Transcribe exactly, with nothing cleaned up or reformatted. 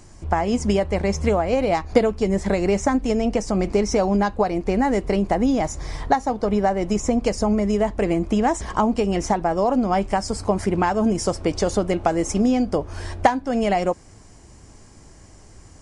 país vía terrestre o aérea, pero quienes regresan tienen que someterse a una cuarentena de treinta días. Las autoridades dicen que son medidas preventivas, aunque en El Salvador no hay casos confirmados ni sospechosos del padecimiento, tanto en el aeropuerto